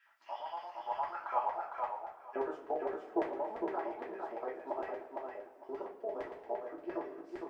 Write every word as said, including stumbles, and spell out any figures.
There was one night in his wife's mind, with a woman called Gillian.